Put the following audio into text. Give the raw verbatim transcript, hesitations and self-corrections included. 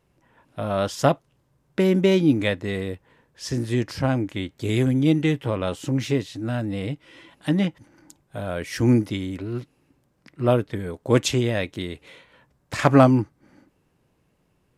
어 삽 뱀뱀인가데 신주 트럼기 개연년대 돌아 숭시에 지나니 아니 어 슝디 라르트 고치야기 탑람